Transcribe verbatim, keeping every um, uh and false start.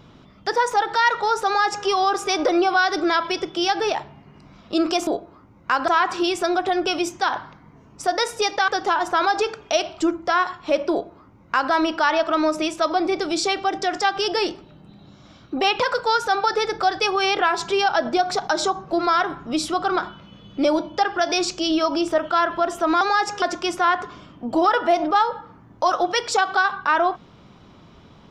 तथा सरकार को समाज की ओर से धन्यवाद ज्ञापित किया गया। इनके साथ ही संगठन के विस्तार, सदस्यता तथा सामाजिक एकजुटता हेतु आगामी कार्यक्रमों से संबंधित विषय पर चर्चा की गई। बैठक को संबोधित करते हुए राष्ट्रीय अध्यक्ष अशोक कुमार विश्वकर्मा ने उत्तर प्रदेश की योगी सरकार पर समाज के साथ घोर भेदभाव और उपेक्षा का आरोप